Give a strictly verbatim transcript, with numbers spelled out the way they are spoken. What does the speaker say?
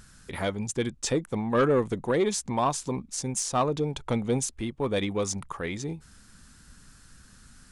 It heavens, did it take the murder of the greatest Muslim since Saladin to convince people that he wasn't crazy?